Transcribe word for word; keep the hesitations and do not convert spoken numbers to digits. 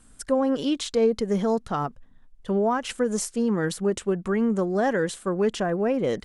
going each day to the hilltop to watch for the steamers which would bring the letters for which I waited.